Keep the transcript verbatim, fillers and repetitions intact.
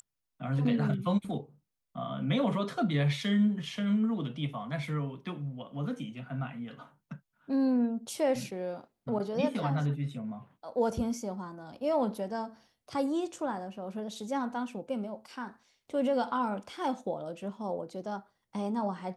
然后就给的很嗯丰富，呃，没有说特别深深入的地方，但是对我我自己已经很满意了。嗯，确嗯实，我嗯，觉得它，你喜欢它的剧情吗？呃我挺喜欢的，因为我觉得它一出来的时候说，实际上当时我并没有看，就这个二太火了之后，我觉得，哎，那我还